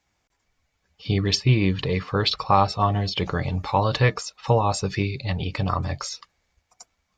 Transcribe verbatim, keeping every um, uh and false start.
He received a first class honours degree in politics, philosophy and economics.